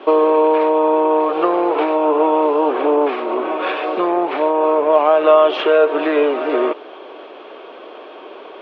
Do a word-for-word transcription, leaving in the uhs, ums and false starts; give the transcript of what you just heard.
نوح على شبله